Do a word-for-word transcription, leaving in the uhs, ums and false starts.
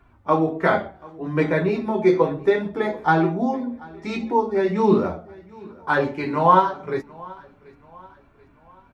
a buscar un mecanismo que contemple algún tipo de ayuda al que no ha recibido